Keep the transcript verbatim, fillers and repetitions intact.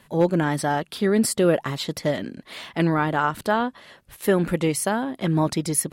organiser Kieran Stewart Asherton, and right after, film producer and multidisciplinary